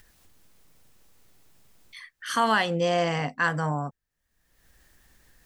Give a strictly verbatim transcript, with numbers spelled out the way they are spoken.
ハワイね、あの、